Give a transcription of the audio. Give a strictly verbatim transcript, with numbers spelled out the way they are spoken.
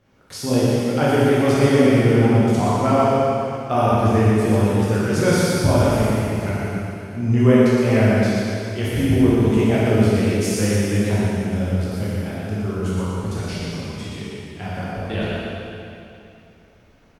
Like, I think it was maybe they really wanted to talk about because um, they didn't feel like it was their business, but I think people kind of knew it, and if people were looking at those dates, they, they kind of knew that it was a thing that the Brewers were potentially going to do at that point. Yeah.